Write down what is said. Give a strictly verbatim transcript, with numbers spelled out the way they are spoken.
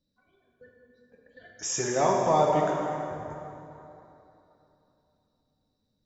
сериал папик